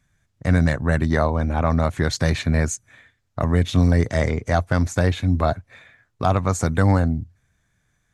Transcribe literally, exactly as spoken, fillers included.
internet radio. And I don't know if your station is originally a F M station, but a lot of us are doing